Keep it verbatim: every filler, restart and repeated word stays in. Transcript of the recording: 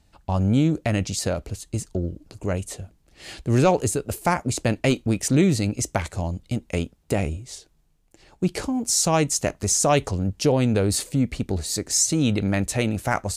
our new energy surplus is all the greater. The result is that the fat we spent eight weeks losing is back on in eight days. We can't sidestep this cycle and join those few people who succeed in maintaining fat loss